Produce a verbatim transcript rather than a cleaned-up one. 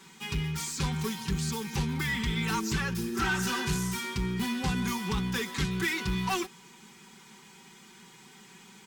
Some for you, some for me. I said presents, wonder what they could be. Oh.